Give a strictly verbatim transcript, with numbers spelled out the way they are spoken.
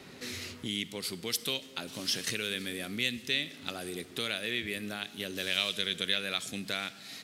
Y, por supuesto, al consejero de Medio Ambiente, a la directora de Vivienda y al delegado territorial de la Junta